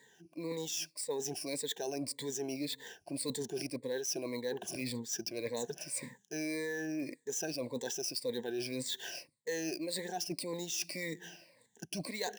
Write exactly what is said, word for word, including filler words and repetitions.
num nicho que são as influencers, que além de tuas amigas, começou tudo com a Rita Pereira, se eu não me engano, corrija-me se eu estiver errado. Uh, eu sei, já me contaste essa história várias vezes, uh, mas agarraste aqui um nicho que tu criaste,